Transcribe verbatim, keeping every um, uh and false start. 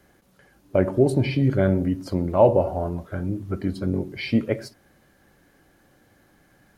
Bei großen Skirennen wie zum Lauberhornrennen wird die Sendung Ski Extra